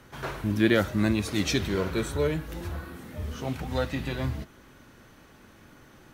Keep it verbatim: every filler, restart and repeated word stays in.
В дверях нанесли четвертый слой шумопоглотителя.